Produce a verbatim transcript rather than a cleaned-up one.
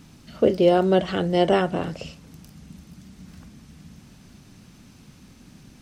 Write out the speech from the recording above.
Chwilio am yr hanner arall.